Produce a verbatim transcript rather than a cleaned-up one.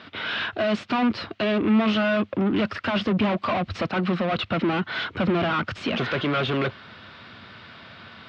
Stąd może, jak każde białko obce, tak, wywołać pewne, pewne reakcje. Czy w takim razie mleko